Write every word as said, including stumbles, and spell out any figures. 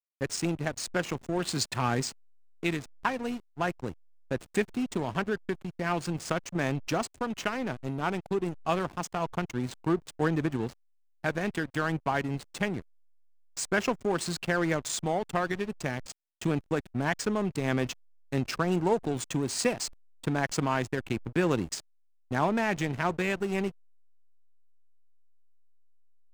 that seem to have special forces ties, it is highly likely that fifty to one hundred fifty thousand such men, just from China and not including other hostile countries, groups, or individuals, have entered during Biden's tenure. Special forces carry out small targeted attacks to inflict maximum damage and train locals to assist to maximize their capabilities. Now imagine how badly any